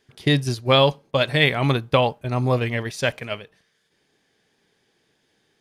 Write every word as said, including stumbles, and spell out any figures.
kids as well. But hey, I'm an adult and I'm loving every second of it.